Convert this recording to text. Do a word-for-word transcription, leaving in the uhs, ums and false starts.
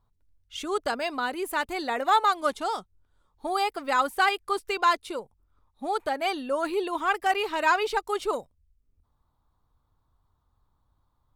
શું તમે મારી સાથે લડવા માંગો છો? હું એક વ્યાવસાયિક કુસ્તીબાજ છું! હું તને લોહીલુહાણ કરી હરાવી શકું છું.